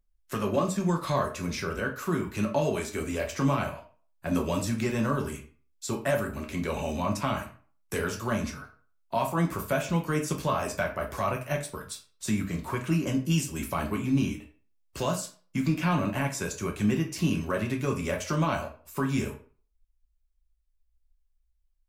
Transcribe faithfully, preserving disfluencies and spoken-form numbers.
For the ones who work hard to ensure their crew can always go the extra mile, and the ones who get in early so everyone can go home on time, there's Grainger, offering professional-grade supplies backed by product experts so you can quickly and easily find what you need. Plus, you can count on access to a committed team ready to go the extra mile for you.